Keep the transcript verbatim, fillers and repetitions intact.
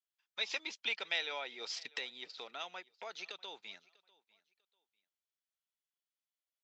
Mas você me explica melhor aí se tem isso ou não, mas pode ir que eu tô ouvindo.